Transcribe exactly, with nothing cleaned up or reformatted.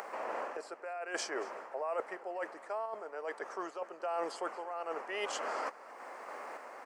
it's a bad issue. A lot of people like to come and they like to cruise up and down and circle around on the beach.